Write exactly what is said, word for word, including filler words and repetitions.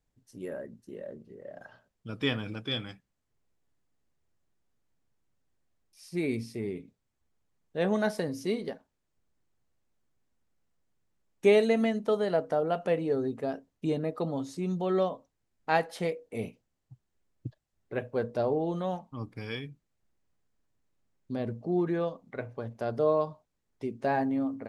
Ya, ya, ya. La tienes, la tienes. Sí, sí. Es una sencilla. ¿Qué elemento de la tabla periódica tiene como símbolo He? Respuesta uno, Ok. mercurio. Respuesta dos, titanio.